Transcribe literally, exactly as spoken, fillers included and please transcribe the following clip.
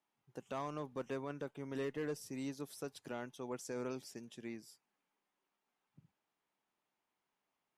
The town of Buttevant accumulated a series of such grants over several centuries.